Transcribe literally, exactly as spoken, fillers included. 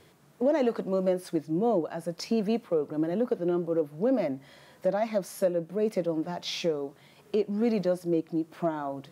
When I look at Moments with Mo as a T V program, and I look at the number of women that I have celebrated on that show, it really does make me proud.